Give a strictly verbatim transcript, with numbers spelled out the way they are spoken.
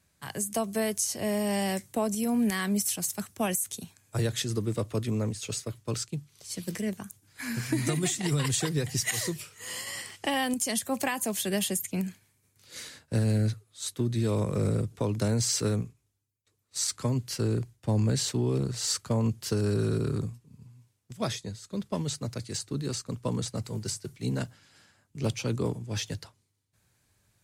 Zdobyć podium na Mistrzostwach Polski. A jak się zdobywa podium na Mistrzostwach Polski? Się wygrywa. Domyśliłem się, w jaki sposób? Ciężką pracą przede wszystkim. Studio Pole Dance. Skąd pomysł, skąd właśnie, skąd pomysł na takie studio, skąd pomysł na tą dyscyplinę? Dlaczego właśnie to?